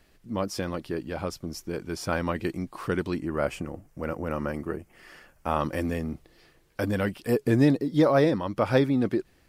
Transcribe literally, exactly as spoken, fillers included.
It might sound like your, your husband's the, the same. I get incredibly irrational when I, when I'm angry, um, and then and then I and then yeah, I am. I'm behaving a bit